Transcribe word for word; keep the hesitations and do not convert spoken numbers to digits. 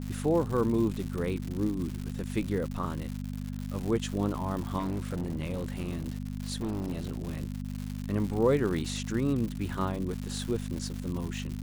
Before her moved a great rood with a figure upon it, of which one arm hung from the nailed hand, swinging as it went. An embroidery streamed behind with the swiftness of the motion.